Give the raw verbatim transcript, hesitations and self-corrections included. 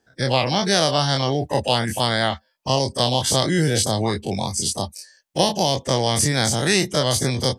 ja varmaan vielä vähemmän lukkopainifaneja haluttaa maksaa yhdestä huippumatsista. Vapaaottelua on sinänsä riittävästi, mutta